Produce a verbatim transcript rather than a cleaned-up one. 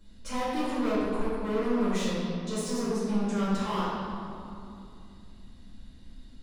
Tad gave the rope a quick whirling motion, just as it was being drawn taut.